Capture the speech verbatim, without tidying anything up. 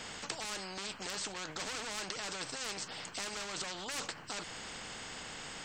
on meekness, we're going on to other things, and there was a look of